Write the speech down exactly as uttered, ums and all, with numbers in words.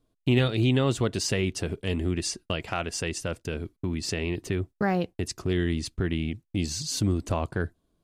He know he knows what to say to and who to like how to say stuff to who he's saying it to. Right. It's clear he's pretty he's a smooth talker.